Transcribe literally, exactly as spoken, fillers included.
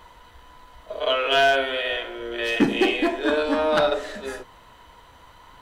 Hola, bienvenidos.